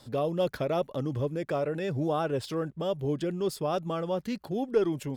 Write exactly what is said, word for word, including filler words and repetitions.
અગાઉના ખરાબ અનુભવને કારણે હું આ રેસ્ટોરન્ટમાં ભોજનનો સ્વાદ માણવાથી ખૂબ ડરું છું.